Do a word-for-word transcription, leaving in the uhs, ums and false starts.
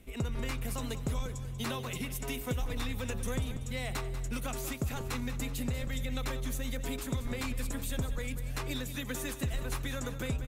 hitting to me cause I'm the GOAT. You know it hits different, I've been living a dream. Yeah, look up sick cunt in the dictionary and I bet you see a picture of me. Description that reads, illest lyricist that ever spit on the beat.